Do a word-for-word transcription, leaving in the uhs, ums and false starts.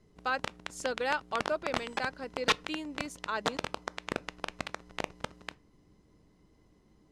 पात सगळ्या ऑटो पेमेंटां खातीर तीन दीस आदीं